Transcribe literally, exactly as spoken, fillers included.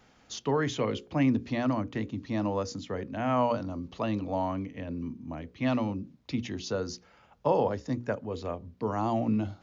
story. So I was playing the piano. I'm taking piano lessons right now, and I'm playing along, and my piano teacher says, oh, I think that was a brown